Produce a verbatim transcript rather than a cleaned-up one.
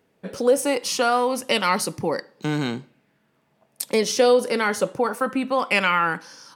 Implicit shows in our support. Mm-hmm. It shows in our support for people and our